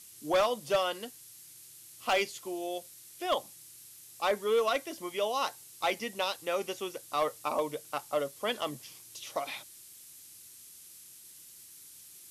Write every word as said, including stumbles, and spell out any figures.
well done high school film. I really like this movie a lot. I did not know this was out out out of print. I'm trying.